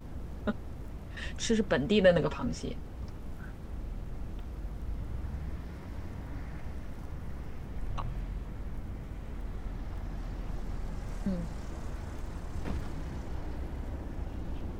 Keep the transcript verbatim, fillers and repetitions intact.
吃是本地的那个螃蟹。嗯。